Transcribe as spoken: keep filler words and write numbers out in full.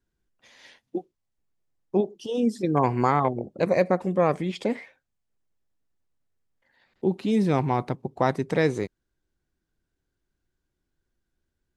O, o quinze normal é, é para comprar à vista, é? O quinze normal tá por quatro mil e trezentos.